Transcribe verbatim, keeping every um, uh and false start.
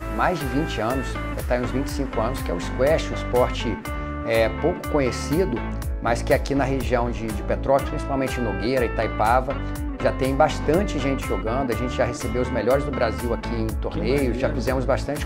mais de vinte anos, está uns vinte e cinco anos, que é o squash, um esporte é, pouco conhecido, mas que aqui na região de, de Petrópolis, principalmente em Nogueira, Itaipava, já tem bastante gente jogando. A gente já recebeu os melhores do Brasil aqui em torneios, já fizemos bastante